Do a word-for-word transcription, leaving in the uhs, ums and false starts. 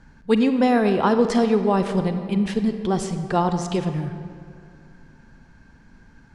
When you marry, I will tell your wife what an infinite blessing God has given her.